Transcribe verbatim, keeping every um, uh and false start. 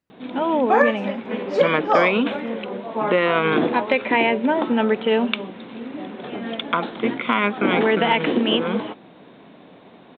Oh, we're getting it. Number three. The um, optic chiasma is number two. Optic chiasma. Where the X meets.